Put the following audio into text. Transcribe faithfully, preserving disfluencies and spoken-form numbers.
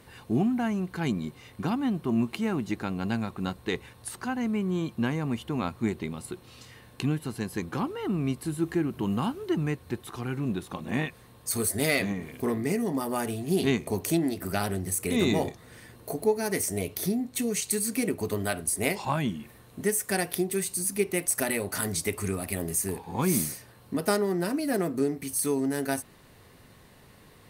オンライン会議、画面と向き合う時間が長くなって疲れ目に悩む人が増えています。木下先生、画面見続けるとなんで目って疲れるんですかね。そうですね、えー、この目の周りにこう筋肉があるんですけれども、えー、ここがですね緊張し続けることになるんですね。はい、ですから緊張し続けて疲れを感じてくるわけなんです。はい、またあの涙の分泌を促す